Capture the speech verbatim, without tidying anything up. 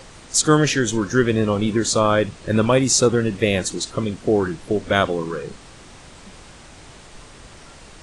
Skirmishers were driven in on either side, and the mighty Southern advance was coming forward in full battle array.